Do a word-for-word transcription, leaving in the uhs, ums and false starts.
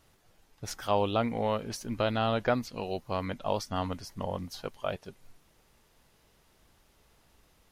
Das Graue Langohr ist in beinahe ganz Europa mit Ausnahme des Nordens verbreitet.